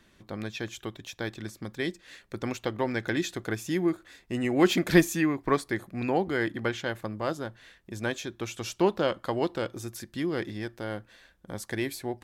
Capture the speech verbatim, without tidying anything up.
там начать что-то читать или смотреть, потому что огромное количество красивых и не очень красивых, просто их много и большая фан-база, и значит то, что что-то кого-то зацепило, и это, скорее всего,